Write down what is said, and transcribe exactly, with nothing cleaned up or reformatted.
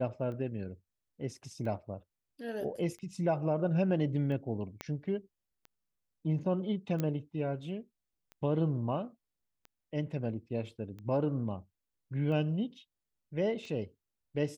silahlar demiyorum. Eski silahlar. O Evet. eski silahlardan hemen edinmek olurdu. Çünkü insanın ilk temel ihtiyacı barınma, en temel ihtiyaçları barınma, güvenlik ve şey, beslenme.